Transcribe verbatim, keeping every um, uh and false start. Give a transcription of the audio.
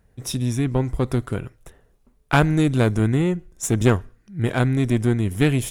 Utiliser bande protocole. Amener de la donnée, c'est bien, mais amener des données vérifiées